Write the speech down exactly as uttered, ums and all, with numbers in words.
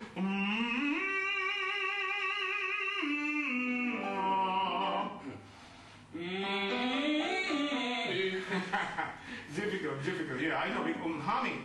Difficult, difficult. Yeah, I know it. Um, humming.